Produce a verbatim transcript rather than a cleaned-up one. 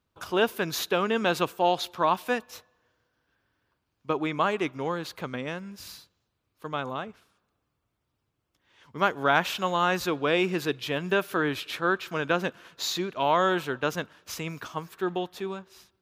cliff and stone him as a false prophet, but we might ignore his commands for my life. We might rationalize away his agenda for his church when it doesn't suit ours or doesn't seem comfortable to us.